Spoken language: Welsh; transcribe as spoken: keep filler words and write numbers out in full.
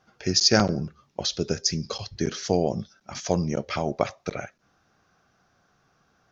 Hapus iawn os byddet ti'n codi'r ffôn a ffonio pawb adre.